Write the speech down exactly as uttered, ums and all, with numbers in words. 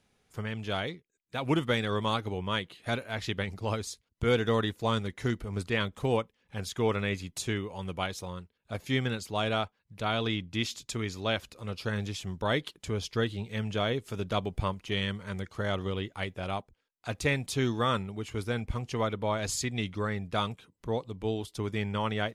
from M J. That would have been a remarkable make had it actually been close. Bird had already flown the coop and was down court and scored an easy two on the baseline. A few minutes later, Daly dished to his left on a transition break to a streaking M J for the double pump jam, and the crowd really ate that up. A ten two run, which was then punctuated by a Sydney Green dunk, brought the Bulls to within ninety-eight